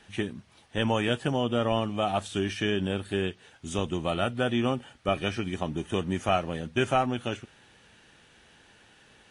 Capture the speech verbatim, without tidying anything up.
که حمایت مادران و افزایش نرخ زاد و ولد در ایران. بقیه شو دیگه خانم دکتر میفرمایند. بفرمایید. خواهش